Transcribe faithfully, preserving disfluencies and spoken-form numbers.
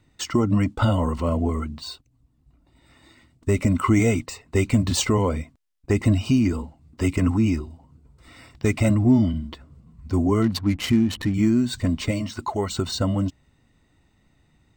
extraordinary power of our words. They can create, they can destroy, they can heal, they can heal, they can wound. The words we choose to use can change the course of someone's